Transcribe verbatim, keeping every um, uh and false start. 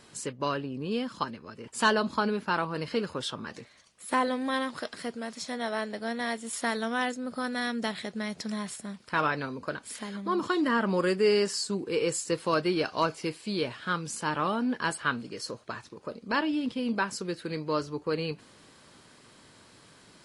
بالینی خانواده. سلام خانم فراهانی، خیلی خوش آمدید. سلام، منم خدمت شنوندگان عزیز سلام عرض میکنم، در خدمتتون هستم. تمنا میکنم. سلام. ما میخوایم در مورد سوء استفاده عاطفی همسران از همدیگه صحبت بکنیم. برای اینکه این بحثو بتونیم باز بکنیم